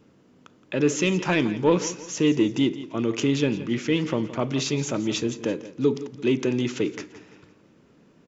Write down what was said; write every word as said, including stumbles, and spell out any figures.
At the same time, both say they did, on occasion, refrain from publishing submissions that looked blatantly fake.